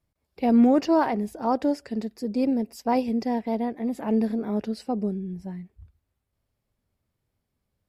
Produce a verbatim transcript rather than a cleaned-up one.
Der Motor eines Autos könnte zudem mit zwei Hinterrädern eines anderen Autos verbunden sein.